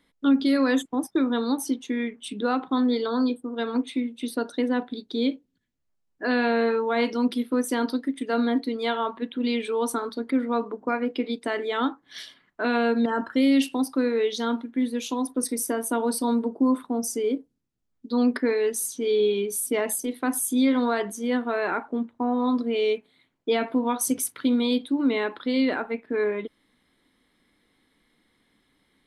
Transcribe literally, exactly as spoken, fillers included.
Ok, ouais, je pense que vraiment, si tu, tu dois apprendre les langues, il faut vraiment que tu, tu sois très appliqué. Euh, ouais, donc il faut, c'est un truc que tu dois maintenir un peu tous les jours. C'est un truc que je vois beaucoup avec l'italien. Euh, mais après, je pense que j'ai un peu plus de chance parce que ça, ça ressemble beaucoup au français. Donc, euh, c'est, c'est assez facile, on va dire, euh, à comprendre et, et à pouvoir s'exprimer et tout. Mais après, avec euh,